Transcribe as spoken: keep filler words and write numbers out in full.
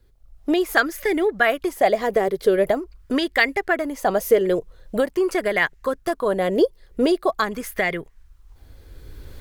మీ సంస్థను బయటి సలహాదారు చూడటం మీ కంటపడని సమస్యలను గుర్తించగల కొత్త కోణాన్ని మీకు అందిస్తారు.